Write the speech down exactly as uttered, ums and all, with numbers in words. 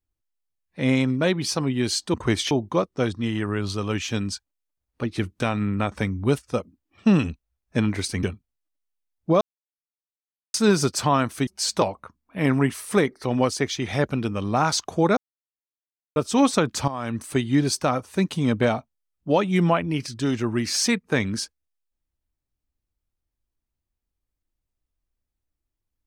And maybe some of you still question, you've got those New Year resolutions, but you've done nothing with them. Hmm, an interesting one. Well, this is a time for you to stock and reflect on what's actually happened in the last quarter. But it's also time for you to start thinking about what you might need to do to reset things